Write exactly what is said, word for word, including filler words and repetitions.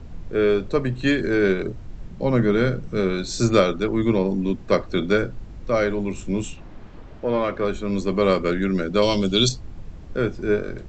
Eee, tabii ki, eee, ona göre, eee, sizler de uygun olduğu takdirde dâhil olursunuz. Olan arkadaşlarımızla beraber yürümeye devam ederiz. Evet, eee